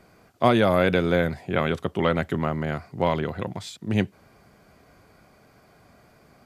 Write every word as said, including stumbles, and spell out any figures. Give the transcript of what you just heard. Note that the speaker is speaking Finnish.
ajaa edelleen ja jotka tulee näkymään meidän vaaliohjelmassa. Mihin